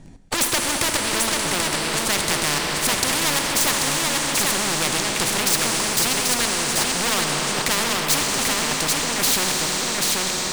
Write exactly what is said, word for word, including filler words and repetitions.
Questa puntata di Roma è offerta da Fattoria Lattusana, famiglia di latte fresco, semplice, buono, caro, certificato, cento per cento